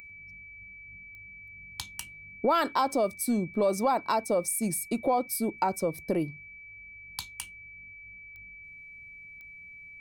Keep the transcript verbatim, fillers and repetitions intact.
one out of two plus one out of six equal two out of three.